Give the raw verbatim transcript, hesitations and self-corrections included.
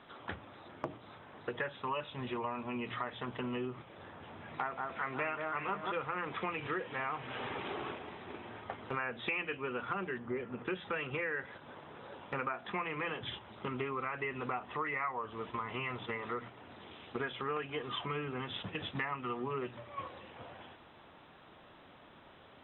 But that's the lessons you learn when you try something new. I, I, I'm down. I'm up to one hundred twenty grit now, and I had sanded with one hundred grit. But this thing here, in about twenty minutes, can do what I did in about three hours with my hand sander. But it's really getting smooth, and it's it's down to the wood.